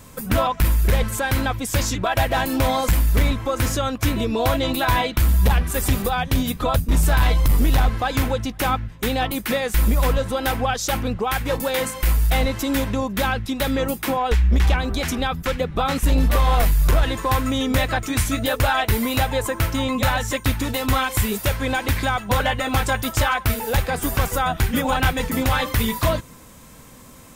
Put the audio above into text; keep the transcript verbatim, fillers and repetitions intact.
Block, red sun officer, she better than most. Real position till the morning light. That sexy body caught me sight. Me love how you wet it up in a the place. Me always wanna go shopping, grab your waist. Anything you do, girl, in the miracle. Me can't get enough for the bouncing ball. Roll it for me, make a twist with your body. Me love your sexy thing, girl, shake it to the maxi. Stepping at the club, all of them are chatty chatty. Like a superstar, me wanna make me wifey.